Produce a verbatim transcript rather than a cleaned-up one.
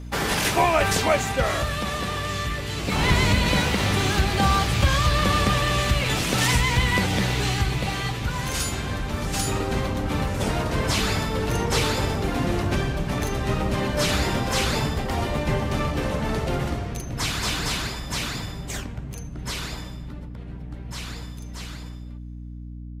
Bullet Twister!